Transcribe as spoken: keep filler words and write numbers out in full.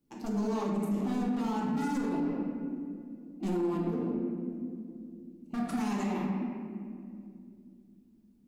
to the Lord is to have God heal them and wonder. Have cried out.